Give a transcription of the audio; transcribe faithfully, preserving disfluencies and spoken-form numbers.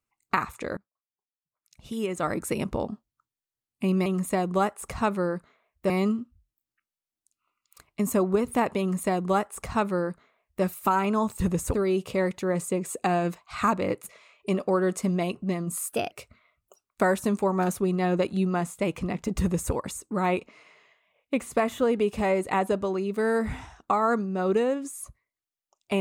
after. He is our example. Amen. Said, let's cover then. And so with that being said, let's cover the final th- the three characteristics of habits in order to make them stick. First and foremost, we know that you must stay connected to the source, right? Especially because as a believer, our motives